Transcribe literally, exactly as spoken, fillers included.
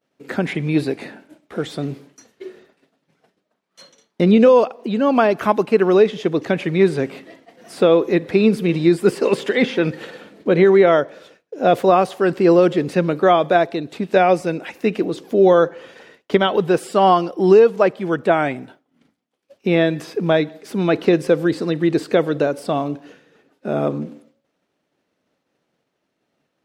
country music person. And you know, you know my complicated relationship with country music, so it pains me to use this illustration, but here we are. Uh, philosopher and theologian Tim McGraw, back in two thousand, I think it was four, came out with this song, "Live Like You Were Dying." And my some of my kids have recently rediscovered that song. Um,